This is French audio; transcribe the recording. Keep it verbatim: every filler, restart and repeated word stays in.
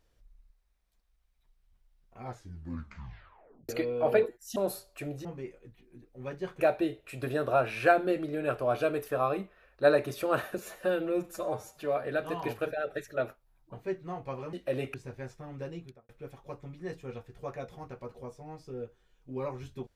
Ah, c'est une bonne question. Parce que, euh... en fait, si on, tu me dis, non, mais, on va dire que Capé, tu deviendras jamais millionnaire, tu n'auras jamais de Ferrari, là, la question, c'est un autre sens, tu vois. Et là, peut-être que je préfère fait... être esclave. En fait, non, pas vraiment. Elle est que ça fait un certain nombre d'années que tu n'arrives plus à faire croître ton business, tu vois. Genre, fait trois quatre ans, tu n'as pas de croissance, euh, ou alors juste au